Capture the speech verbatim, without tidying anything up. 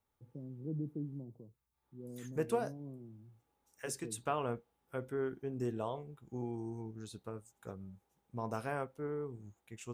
c'est un vrai dépaysement, quoi. Il y a Mais toi, énormément euh, est-ce que autre tu chose. parles un, un peu une des langues ou je sais pas, comme mandarin un peu ou quelque chose